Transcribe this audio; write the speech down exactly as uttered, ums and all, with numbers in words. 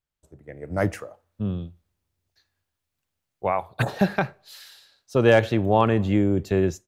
the beginning of Nitro. Hmm. Wow. So they actually wanted you to